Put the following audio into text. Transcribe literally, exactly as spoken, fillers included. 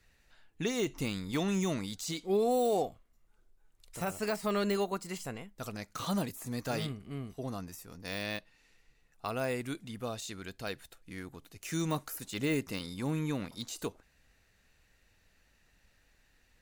れいてんよんよんいち。おー。さすがその寝心地でしたね。だからね、かなり冷たい方なんですよね。うんうん、洗えるリバーシブルタイプということで、キューマックス 値 れいてんよんよんいち と。